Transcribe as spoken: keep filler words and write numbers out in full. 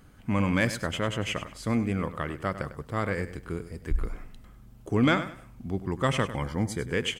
Mă numesc așa și așa, sunt din localitatea cutare, etc, et cetera. Culmea, buclucașa conjuncție, deci,